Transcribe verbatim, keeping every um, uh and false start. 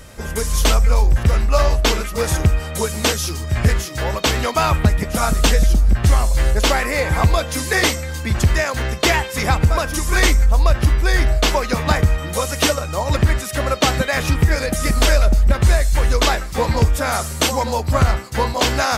With the snub nose, gun blows, bullets whistle, wouldn't issue, hit you all up in your mouth like you're trying to kiss you. Drama, it's right here, how much you need? Beat you down with the gat, see how much you bleed, how much you bleed for your life. You was a killer, and all the bitches coming up out that ass, you feel it, getting realer. Now beg for your life, one more time, one more crime, one more nine.